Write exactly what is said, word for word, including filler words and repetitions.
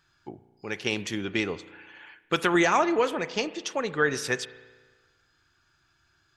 when it came to the Beatles. But the reality was, when it came to twenty greatest hits,